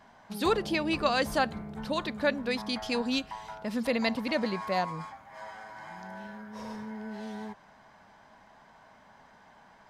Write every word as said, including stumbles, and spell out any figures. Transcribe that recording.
Absurde Theorie geäußert, Tote können durch die Theorie der fünf Elemente wiederbelebt werden.